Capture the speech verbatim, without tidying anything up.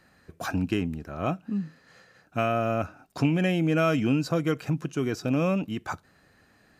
관계입니다. 음. 아, 국민의힘이나 윤석열 캠프 쪽에서는 이 박